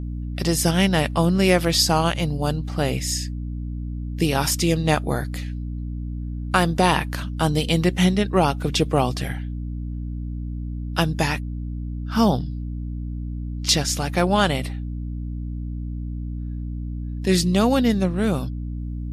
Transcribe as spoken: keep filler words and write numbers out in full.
a design I only ever saw in one place, the Ostium Network. I'm back on the independent rock of Gibraltar. I'm back home, just like I wanted. There's no one in the room,